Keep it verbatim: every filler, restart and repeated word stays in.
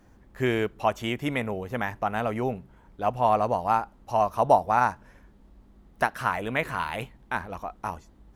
คือพอชี้ที่เมนูใช่ไหมตอนนั้นเรายุ่งแล้วพอเราบอกว่าพอเขาบอกว่าจะขายหรือไม่ขายอ่ะเราก็อ้าว